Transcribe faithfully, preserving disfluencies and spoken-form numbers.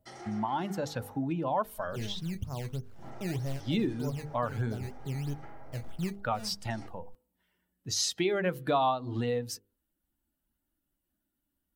reminds us of who we are first. You are who? God's temple. The Spirit of God lives